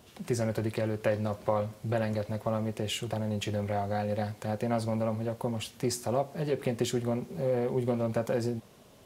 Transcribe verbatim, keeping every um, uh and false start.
tizenötödik előtt egy nappal belengetnek valamit, és utána nincs időm reagálni rá. Tehát én azt gondolom, hogy akkor most tiszta lap. Egyébként is úgy, gond, úgy gondolom, tehát ez